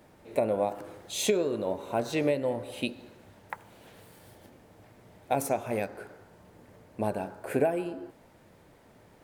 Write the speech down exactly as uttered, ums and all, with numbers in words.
たのは週の初めの日、朝早く、まだ暗い